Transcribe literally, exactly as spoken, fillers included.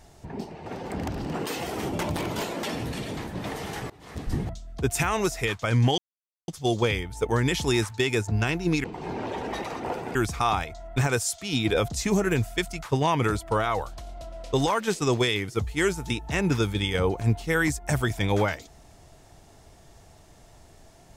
The town was hit by multiple waves that were initially as big as ninety meters high and had a speed of two hundred fifty kilometers per hour. The largest of the waves appears at the end of the video and carries everything away.